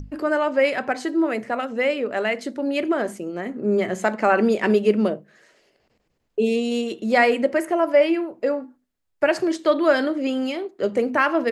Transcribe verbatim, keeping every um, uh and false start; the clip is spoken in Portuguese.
E quando ela veio, a partir do momento que ela veio, ela é tipo minha irmã, assim, né? Minha- sabe aquela ami- amiga irmã? E, e aí, depois que ela veio, eu praticamente todo ano vinha, eu tentava ver